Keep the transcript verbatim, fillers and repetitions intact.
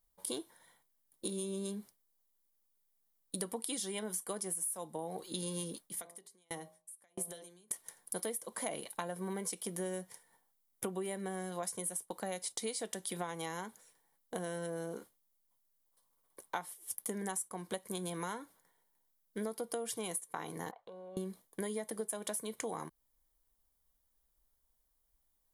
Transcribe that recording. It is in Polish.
i, i dopóki żyjemy w zgodzie ze sobą i, i faktycznie sky is the limit, no to jest okej, okay, ale w momencie, kiedy próbujemy właśnie zaspokajać czyjeś oczekiwania, yy, a w tym nas kompletnie nie ma, no to to już nie jest fajne. I, no i ja tego cały czas nie czułam.